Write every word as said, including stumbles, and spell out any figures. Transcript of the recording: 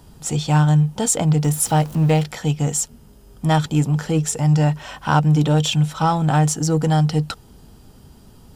siebzig Jahren das Ende des Zweiten Weltkrieges. Nach diesem Kriegsende haben die deutschen Frauen als sogenannte